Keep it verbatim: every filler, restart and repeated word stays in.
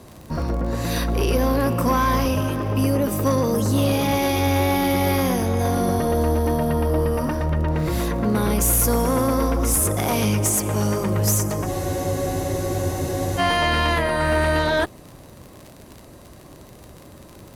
You're quite beautiful, yellow. My soul's exposed.